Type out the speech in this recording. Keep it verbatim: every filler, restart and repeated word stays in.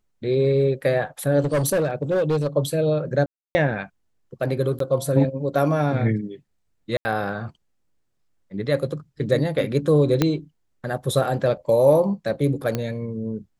di kayak misalnya Telkomsel, aku tuh di Telkomsel gratisnya, bukan di gedung Telkomsel Oh, yang utama. iya, iya. Ya, jadi aku tuh kerjanya kayak gitu. Jadi anak perusahaan Telkom, tapi bukannya yang